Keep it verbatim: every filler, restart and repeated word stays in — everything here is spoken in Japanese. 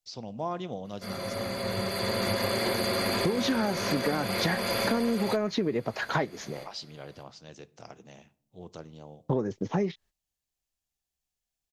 その周りも同じなんですか？ドジャースが若干他のチームでやっぱ高いですね。足見られてますね、絶対あれね。大谷には。そうですね。最初